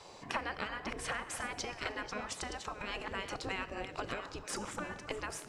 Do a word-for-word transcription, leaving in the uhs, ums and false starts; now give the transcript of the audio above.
kann dann allerdings halbseitig an der Baustelle vorbeigeleitet werden und auch die Zufahrt in das